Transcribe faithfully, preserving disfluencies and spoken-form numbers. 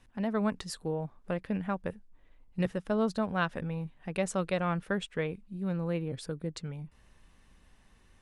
I never went to school, but I couldn't help it. And if the fellows don't laugh at me, I guess I'll get on first rate. You and the lady are so good to me.